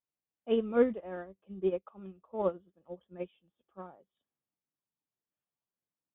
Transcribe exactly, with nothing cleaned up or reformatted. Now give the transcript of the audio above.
A mode error can be a common cause of an automation surprise.